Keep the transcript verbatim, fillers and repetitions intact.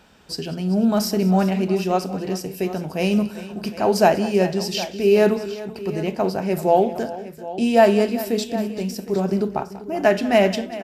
Ou seja, nenhuma cerimônia religiosa poderia ser feita no reino, o que causaria desespero, o que poderia causar revolta, e aí ele fez penitência por ordem do Papa. Na Idade Média,